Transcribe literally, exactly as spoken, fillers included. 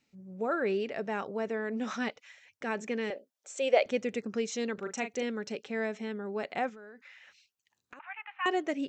worried about whether or not God's going to see that kid through to completion or protect him or take care of him or whatever, I've already decided that he